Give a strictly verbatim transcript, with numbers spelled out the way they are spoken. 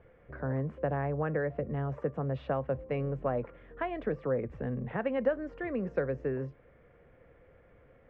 currents that I wonder if it now sits on the shelf of things like high interest rates and having a dozen streaming services